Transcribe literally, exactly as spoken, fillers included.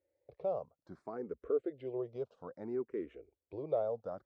com to find the perfect jewelry gift for any occasion. Blue Nile dot com